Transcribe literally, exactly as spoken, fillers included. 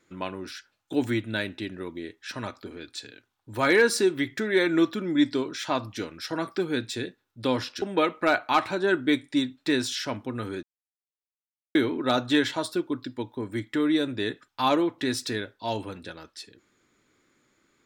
মানুষ Covid nineteen রোগে শনাক্ত হয়েছে। ভাইরাসে ভিক্টোরিয়ায় নতুন মৃত সাতজন, শনাক্ত হয়েছে দশ জন। সোমবার প্রায় আট হাজার ব্যক্তির টেস্ট সম্পন্ন হয়েছে। রাজ্যের স্বাস্থ্য কর্তৃপক্ষ ভিক্টোরিয়ানদের আরও টেস্টের আহ্বান জানাচ্ছে।